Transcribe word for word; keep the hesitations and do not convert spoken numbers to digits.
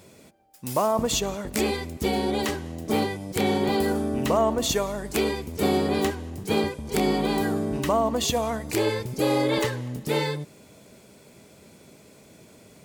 Mama Shark, do, do, do, do, do. Mama Shark, do, do, do, do, do. Mama Shark, do, do, do.